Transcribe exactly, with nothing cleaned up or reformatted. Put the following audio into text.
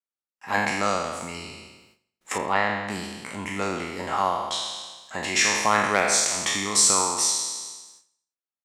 and love me, for I am meek and lowly in heart, and ye shall find rest unto your souls.